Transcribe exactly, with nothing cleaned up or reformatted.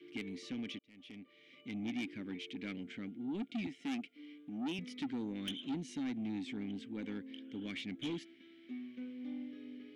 giving so much attention and media coverage to Donald Trump. What do you think needs to go on inside newsrooms, whether the Washington Post,